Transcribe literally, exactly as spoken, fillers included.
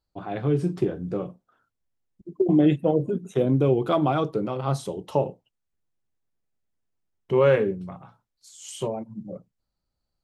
我还会是甜的。如果没熟是甜的，我干嘛要等到它熟透？对嘛，酸的。